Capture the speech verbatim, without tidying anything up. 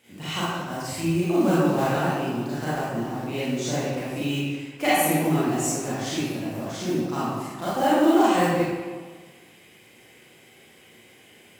تحققت في أول مباراة لمنتخبات العربية المشاركة في كأس الأمم الآسيوية ألفين وثلاثة وعشرين مقامة في قطر. ونلاحظ